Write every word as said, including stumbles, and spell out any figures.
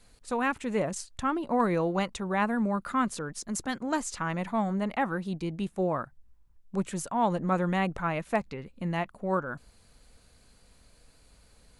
So after this, Tommy Oriole went to rather more concerts and spent less time at home than ever he did before, which was all that Mother Magpie effected in that quarter.